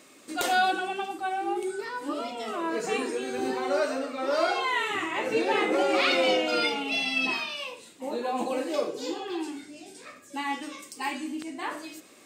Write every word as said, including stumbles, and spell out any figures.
करो नमो नमो करो ना ना दीदी के दाओ